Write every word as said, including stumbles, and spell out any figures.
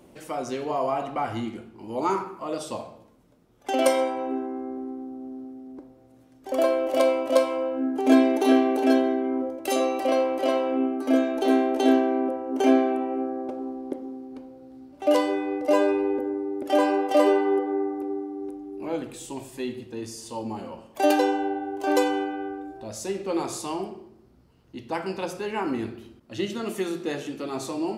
fazer o auá de barriga. Vamos lá? Olha só. Olha que som feio que tá esse sol maior. Tá sem entonação e tá com trastejamento. A gente ainda não fez o teste de entonação não,